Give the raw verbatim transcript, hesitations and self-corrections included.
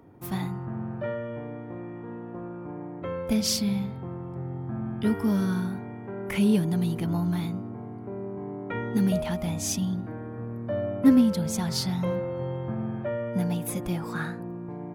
烦。但是如果可以有那么一个 moment， 那么一条短信，那么一种笑声，那么一次对话，